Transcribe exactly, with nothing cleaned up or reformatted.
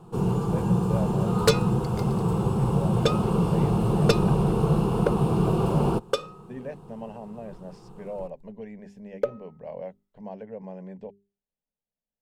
Det är lätt när man hamnar i en sån här spiral att man går in i sin egen bubbla, och jag kommer aldrig glömma när min dotter